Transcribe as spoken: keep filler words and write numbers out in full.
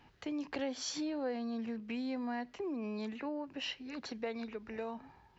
ты некрасивая и нелюбимая ты меня не любишь я тебя не люблю